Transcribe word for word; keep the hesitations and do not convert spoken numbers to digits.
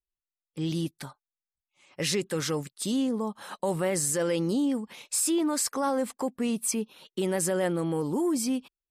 Літо. Жито жовтіло, овес зеленів, сіно склали в копиці, і на зеленому лузі